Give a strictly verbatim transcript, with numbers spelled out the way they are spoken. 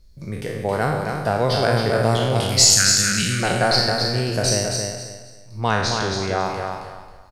mikä voidaan, tää voi olla ihan mitä tahansa lisääntyä, niin ymmärtää sen, että miltä se maistuu ja